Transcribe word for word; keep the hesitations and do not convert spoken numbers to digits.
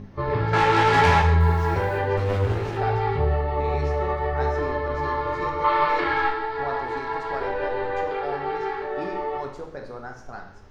personas trans.